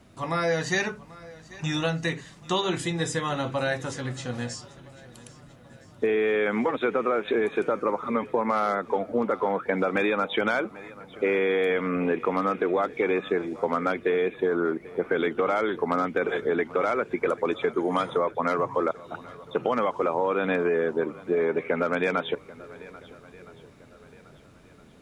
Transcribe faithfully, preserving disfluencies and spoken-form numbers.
jornada de ayer y durante todo el fin de semana para estas elecciones? Eh, bueno, se está, se está trabajando en forma conjunta con Gendarmería Nacional. Eh, el comandante Walker es el comandante, es el jefe electoral, el comandante electoral, así que la policía de Tucumán se va a poner bajo la, se pone bajo las órdenes de, de, de, de Gendarmería Nacional.